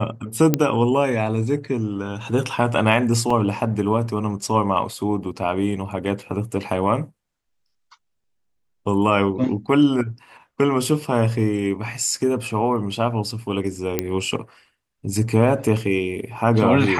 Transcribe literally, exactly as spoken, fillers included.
تصدق والله على ذكر ال- حديقة الحيوانات، أنا عندي صور لحد دلوقتي وأنا متصور مع أسود وتعابين وحاجات في حديقة الحيوان. والله و- كنت وكل كل ما أشوفها يا أخي بحس كده بشعور مش عارف أوصفه لك إزاي. هو شعور ذكريات يا أخي، حاجة شعور